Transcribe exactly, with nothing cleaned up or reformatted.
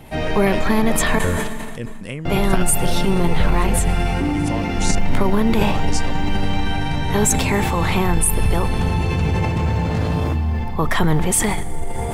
where a planet's heart spans the human horizon. For one day, those careful hands that built me will come and visit.